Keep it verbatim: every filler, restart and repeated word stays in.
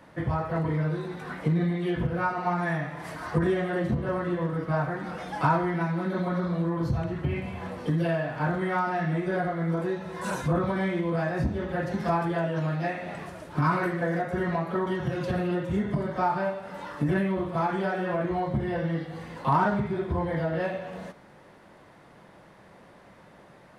பார்க்க முடிகிறது. இன்னும் இங்கே பிரதானமான விடயங்களை சொல்ல வேண்டியவர்களுக்கார்கள். ஆகவே நான் மீண்டும் மீண்டும் உங்களோடு சந்திப்பேன். இந்த அருமையான நெய்தரகம் என்பது வெறுமனே ஒரு அரசியல் கட்சி காரியாலயம் அல்ல. நாங்கள் இந்த இடத்திலே மக்களுடைய பிரச்சனைகளை தீர்ப்பதற்காக இதனை ஒரு காரியாலய வடிவமைப்பிலே அதனை ஆரம்பித்திருக்கிறோமே தவிர